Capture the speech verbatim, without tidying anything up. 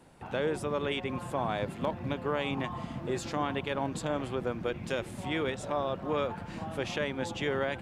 Those are the leading five. Lochnagrain is trying to get on terms with them, but uh, phew, it's hard work for Seamus Durek.